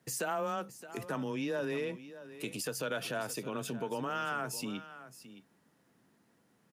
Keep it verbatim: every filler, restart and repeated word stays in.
Estaba esta movida de que quizás ahora ya se conoce un poco más y